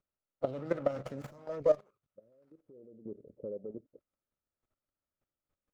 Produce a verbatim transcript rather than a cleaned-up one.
Olabilir belki insanlar da olabilir. Kalabalık